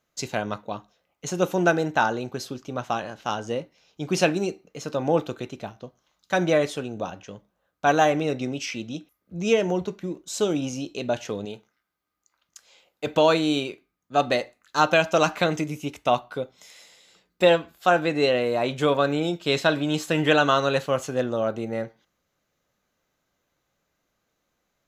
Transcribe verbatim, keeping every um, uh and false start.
si ferma qua. È stato fondamentale in quest'ultima fa- fase, in cui Salvini è stato molto criticato, cambiare il suo linguaggio, parlare meno di omicidi, dire molto più sorrisi e bacioni. E poi, vabbè, ha aperto l'account di TikTok per far vedere ai giovani che Salvini stringe la mano alle forze dell'ordine.